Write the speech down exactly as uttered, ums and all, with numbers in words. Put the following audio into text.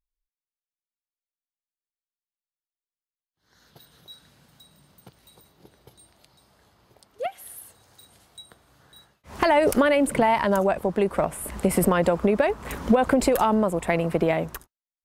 Hello, my name's Claire and I work for Blue Cross. This is my dog Nubo. Welcome to our muzzle training video.